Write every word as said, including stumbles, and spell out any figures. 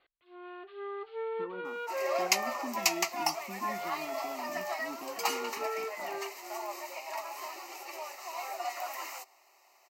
However, steroids can be used in single genre blends without the